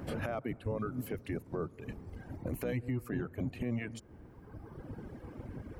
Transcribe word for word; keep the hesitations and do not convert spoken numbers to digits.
and happy two hundred fiftieth birthday. And thank you for your continued